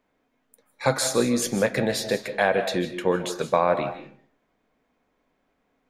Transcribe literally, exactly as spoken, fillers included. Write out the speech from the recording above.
Huxley's mechanistic attitude towards the body.